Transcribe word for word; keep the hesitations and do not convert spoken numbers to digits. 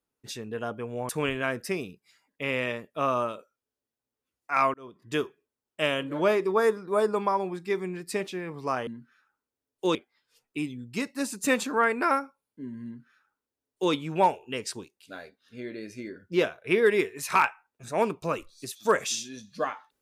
that I've been wanting twenty nineteen, and uh, I don't know what to do. And the way the way the way Lil Mama was giving the attention, it was like, mm-hmm. "Oi, either you get this attention right now, mm-hmm. or you won't next week." Like, here it is. Here, yeah, here it is. It's hot. It's on the plate. It's fresh. It's just dropped.